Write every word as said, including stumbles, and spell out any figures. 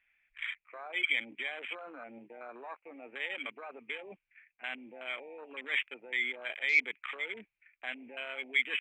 Craig and Jaslyn and uh, Lachlan are there, my brother Bill, and uh, all the rest of the uh, Ebert crew. And uh, we just